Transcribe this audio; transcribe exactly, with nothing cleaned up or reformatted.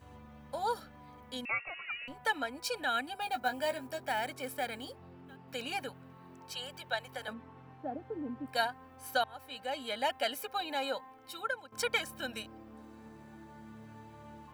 ఓహ్, ఇంత మంచి నాణ్యమైన బంగారంతో తయారు చేశారని తెలియదు. చేతి పనితనం, సరుకు ఎంపిక సాఫీగా ఎలా కలిసిపోయినాయో చూడ ముచ్చటేస్తుంది.